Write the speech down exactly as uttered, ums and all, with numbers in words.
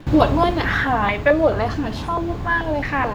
ปวดเมื่อยเนี่ยหายไปหมดเลยค่ะชอบมากๆเลยค่ะ